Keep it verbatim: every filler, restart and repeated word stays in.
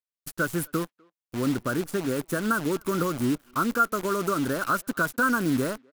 ಶಿಸ್ತು. ಒಂದು ಪರೀಕ್ಷೆಗೆ ಚೆನ್ನಾಗಿ ಓದ್ಕೊಂಡು ಹೋಗಿ ಅಂಕ ತಗೊಳ್ಳೋದು ಅಂದ್ರೆ ಅಷ್ಟು ಕಷ್ಟನಾ ನಿಂಗೆ?